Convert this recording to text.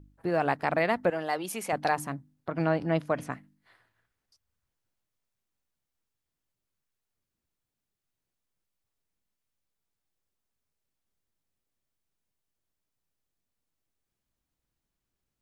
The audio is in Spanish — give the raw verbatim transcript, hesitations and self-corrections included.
rápido a la carrera, pero en la bici se atrasan porque no, no hay fuerza.